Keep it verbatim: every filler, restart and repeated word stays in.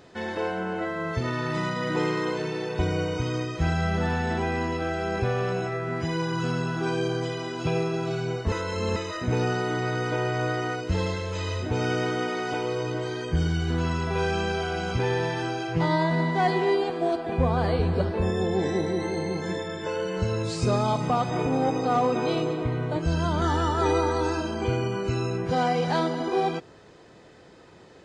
Sa pagpukaw ning tanan kay ang